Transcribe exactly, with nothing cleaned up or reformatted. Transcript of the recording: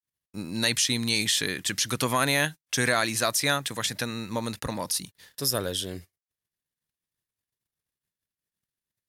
najprzyjemniejszy? Czy przygotowanie, czy realizacja, czy właśnie ten moment promocji? To zależy.